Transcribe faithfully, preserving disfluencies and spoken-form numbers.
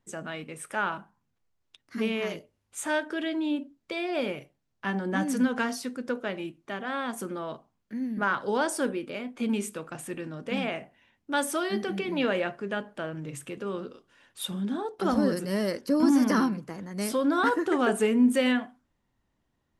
じゃないですか。で、はいはい。サークルに行って、あの夏のうん。合宿とかに行ったら、その、うん。まあお遊びでテニスとかするのうん。で、まあそういううんうんうん。時には役立ったんですけど、その後あ、そうはもうず、よね。う上手じゃんみん、たいなね。その後は全然、